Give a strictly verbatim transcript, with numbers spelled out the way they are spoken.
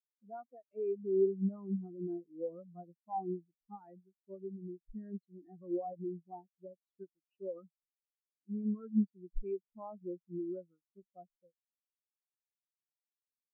Without that aid they would have known how the night wore, by the falling of the tide, recorded in the appearance of an ever-widening black wet strip of shore, and the emergence of the paved causeway from the river, foot by foot.